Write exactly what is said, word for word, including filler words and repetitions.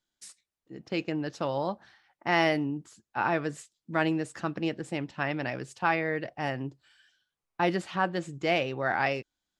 taken the toll. And I was running this company at the same time, and I was tired. And I just had this day where I